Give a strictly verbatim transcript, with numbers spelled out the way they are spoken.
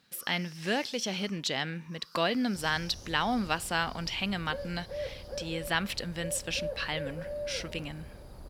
Ein wirklicher Hidden Gem mit goldenem Sand, blauem Wasser und Hängematten, die sanft im Wind zwischen Palmen schwingen.